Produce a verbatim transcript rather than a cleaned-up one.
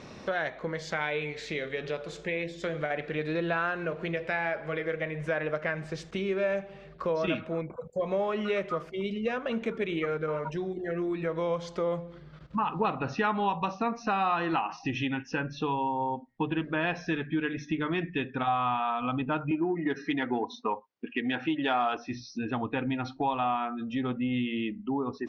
Eh, come sai, sì, ho viaggiato spesso in vari periodi dell'anno, quindi a te volevi organizzare le vacanze estive con Sì, appunto tua moglie, e tua figlia, ma in che periodo? Giugno, luglio, agosto? ma guarda, siamo abbastanza elastici, nel senso potrebbe essere più realisticamente tra la metà di luglio e fine agosto, perché mia figlia si, diciamo, termina scuola nel giro di due o, se-